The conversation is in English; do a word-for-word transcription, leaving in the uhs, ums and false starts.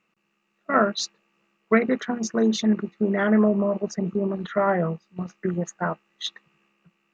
First, greater translation between animal models and human trials must be established.